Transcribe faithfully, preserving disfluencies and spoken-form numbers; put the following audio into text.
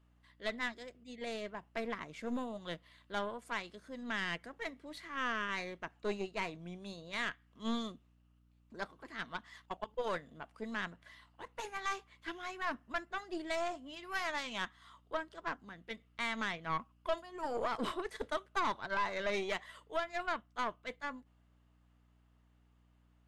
แล้วนางก็ดีเลย์แบบไปหลายชั่วโมงเลยแล้วไฟก็ขึ้นมาก็เป็นผู้ชายแบบตัวใหญ่ๆมีหมีอ่ะอืมแล้วเขาก็ถามว่าเขาก็บ่นแบบขึ้นมาแบบว่าเป็นอะไรทำไมแบบมันต้องดีเลย์อย่างนี้ด้วยอะไรอย่างเงี้ยอ้วนก็แบบเหมือนเป็นแอร์ใหม่เนาะก็ไม่รู้อะว่าจะต้องตอบอะไรอะไรอย่างเงี้ยอ้วนก็แบบตอบไปตาม